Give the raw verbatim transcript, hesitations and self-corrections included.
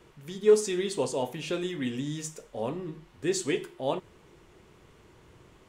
video series was officially released on this week on